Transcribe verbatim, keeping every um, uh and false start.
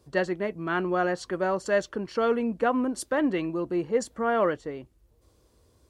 Designate Manuel Esquivel says controlling government spending will be his priority.